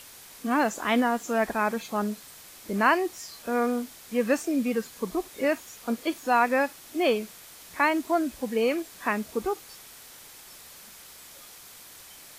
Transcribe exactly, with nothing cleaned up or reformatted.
Ja, das eine hast du ja gerade schon genannt. Ähm, wir wissen, wie das Produkt ist und ich sage, nee, kein Kundenproblem, kein Produkt.